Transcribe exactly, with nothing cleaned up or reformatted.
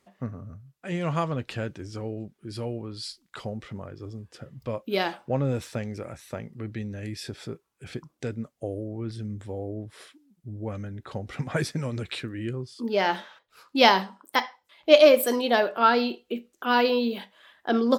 Mm-hmm. You know, having a kid is all is always compromise, isn't it? But yeah, one of the things that I think would be nice if it if it didn't always involve women compromising on their careers. Yeah, yeah, it is, and you know, I I am